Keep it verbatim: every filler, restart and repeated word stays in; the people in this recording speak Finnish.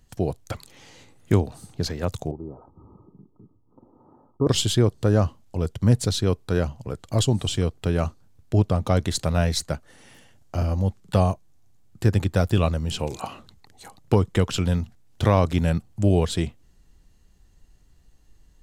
vuotta. Joo, ja se jatkuu vielä. Pörssisijoittaja, olet metsäsijoittaja, olet asuntosijoittaja, puhutaan kaikista näistä, ää, mutta tietenkin tämä tilanne, missä ollaan. Joo. Poikkeuksellinen, traaginen vuosi.